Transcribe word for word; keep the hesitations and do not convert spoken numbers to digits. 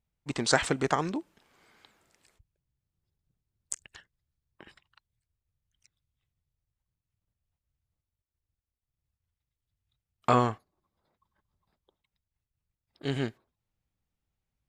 تمساح في البيت عنده. اه. مهم.